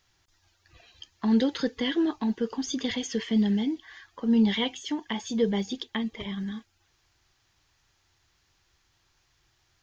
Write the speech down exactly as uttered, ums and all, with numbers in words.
En d'autres termes, on peut considérer ce phénomène comme une réaction acide-basique interne.